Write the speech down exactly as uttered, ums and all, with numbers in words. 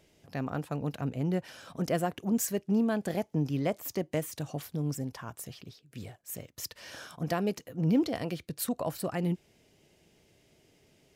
am Anfang und am Ende. Und er sagt, uns wird niemand retten. Die letzte beste Hoffnung sind tatsächlich wir selbst. Und damit nimmt er eigentlich Bezug auf so eine